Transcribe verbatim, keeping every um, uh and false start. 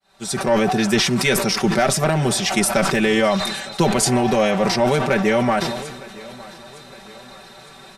Susikrovė trisdešimties taškų persvarą, mūsiškiai stabtelėjo. Tuo pasinaudoję varžovai pradėjo mačą.